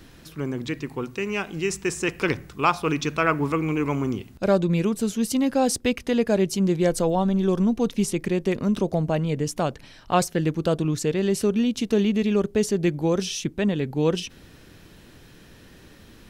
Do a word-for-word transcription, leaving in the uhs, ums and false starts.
energetic Oltenia este secret, la solicitarea Guvernului României. Radu Miruță susține că aspectele care țin de viața oamenilor nu pot fi secrete într-o companie de stat. Astfel, deputatul U S R le solicită liderilor P S D Gorj și P N L Gorj